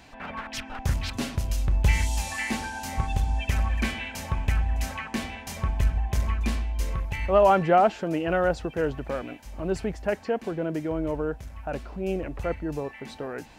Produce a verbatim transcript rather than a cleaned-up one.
Hello, I'm Josh from the N R S Repairs Department. On this week's Tech Tip, we're going to be going over how to clean and prep your boat for storage.